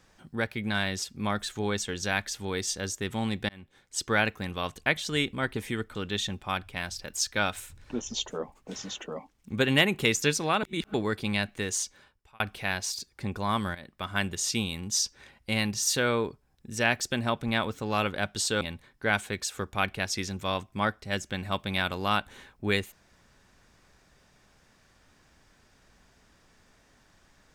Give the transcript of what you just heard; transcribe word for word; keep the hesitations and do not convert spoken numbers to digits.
recognize Mark's voice or Zach's voice, as they've only been sporadically involved. Actually, Mark, if you were Collision podcast at Scuff. This is true. This is true. But in any case, there's a lot of people working at this podcast conglomerate behind the scenes. And so Zach's been helping out with a lot of episode and graphics for podcasts he's involved. Mark has been helping out a lot with